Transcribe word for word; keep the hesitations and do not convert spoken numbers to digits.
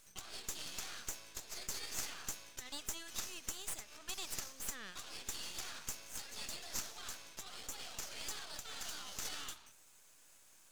马林只有体育比赛可没得抽啥。